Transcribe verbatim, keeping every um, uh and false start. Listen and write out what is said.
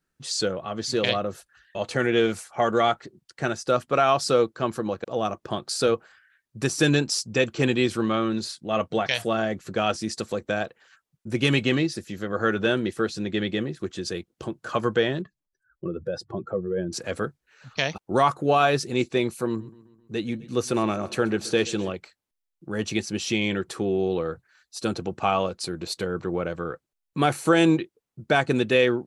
So obviously okay. a lot of alternative hard rock kind of stuff, but I also come from like a lot of punks. So Descendants, Dead Kennedys, Ramones, a lot of Black okay. Flag, Fugazi, stuff like that. The Gimme Gimmes, if you've ever heard of them, Me First and the Gimme Gimmes, which is a punk cover band, one of the best punk cover bands ever. Okay. Rock wise, anything from that you listen on an alternative station like Rage Against the Machine or Tool or Stone Temple Pilots or Disturbed or whatever. My friend back in the day